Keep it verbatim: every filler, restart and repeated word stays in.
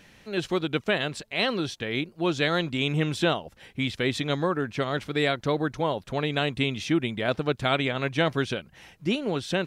Witness for the defense and the state was Aaron Dean himself. He's facing a murder charge for the October twelfth, twenty nineteen shooting death of a Tatiana Jefferson. Dean was sentenced